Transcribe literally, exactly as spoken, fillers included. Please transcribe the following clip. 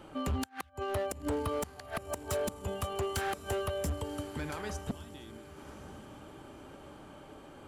Mein Name ist